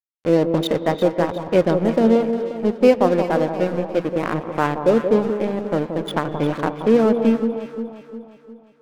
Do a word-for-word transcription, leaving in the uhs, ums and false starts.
با شدت ضبط ادامه داره. نکته قابل توجه اینه که دیگه از فردا جمعه تاریخ چهارشنبه هفته آتی